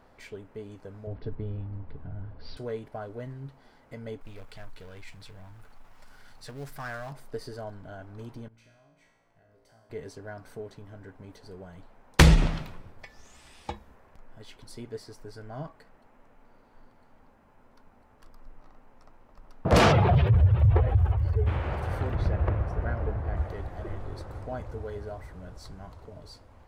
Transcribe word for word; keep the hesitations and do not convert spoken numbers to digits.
actually be the motor being uh, swayed by wind. It may be your calculations are wrong. So we'll fire off. This is on uh, medium charge. Uh, the target is around fourteen hundred meters away. As you can see, this is the Zamak. After forty seconds, the round impacted, and it is quite the ways off from where the Zamak was.